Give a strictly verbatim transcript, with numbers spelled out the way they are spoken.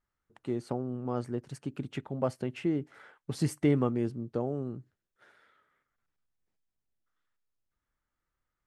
porque são umas letras que criticam bastante o sistema mesmo. Então,